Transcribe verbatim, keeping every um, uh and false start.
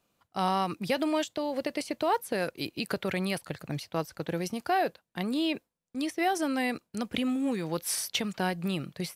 Я думаю, что вот эта ситуация, и, и которые несколько там ситуаций, которые возникают, они не связаны напрямую вот с чем-то одним. То есть